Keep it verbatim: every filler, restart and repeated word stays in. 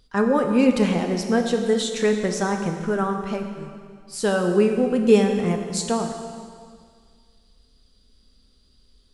I want you to have as much of this trip as I can put on paper, so we will begin at the start.